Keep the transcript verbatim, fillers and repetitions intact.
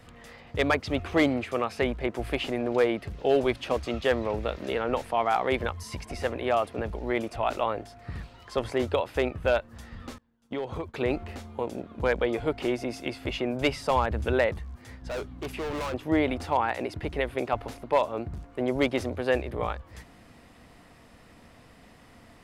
It makes me cringe when I see people fishing in the weed or with chods in general that, you know, not far out or even up to sixty, seventy yards when they've got really tight lines. Because obviously you've got to think that your hook link, or where, where your hook is, is, is fishing this side of the lead. So if your line's really tight and it's picking everything up off the bottom, then your rig isn't presented right.